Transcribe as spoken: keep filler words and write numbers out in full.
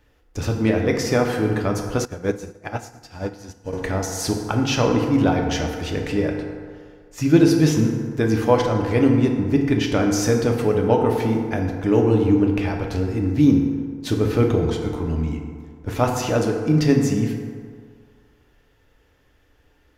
Das hat mir Alexia Föhn-Kranz-Prescawetz im ersten Teil dieses Podcasts so anschaulich wie leidenschaftlich erklärt. Sie wird es wissen, denn sie forscht am renommierten Wittgenstein Center for Demography and Global Human Capital in Wien zur Bevölkerungsökonomie, befasst sich also intensiv